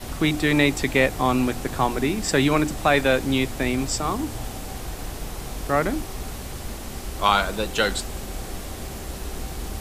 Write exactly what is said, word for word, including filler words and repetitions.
We do need to get on with the comedy. So you wanted to play the new theme song, Broden? Oh, that joke's